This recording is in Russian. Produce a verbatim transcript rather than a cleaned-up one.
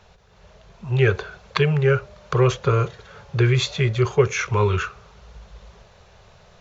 Нет, ты мне просто довести где хочешь, малыш.